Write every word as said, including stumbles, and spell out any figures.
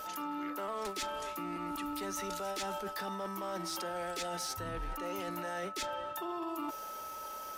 No, mm, you can see, but I've become a monster, lost every day and night. Ooh.